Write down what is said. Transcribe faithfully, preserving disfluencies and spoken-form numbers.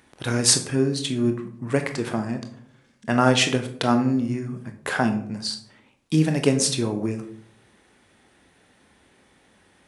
but I supposed you would rectify it, and I should have done you a kindness, even against your will.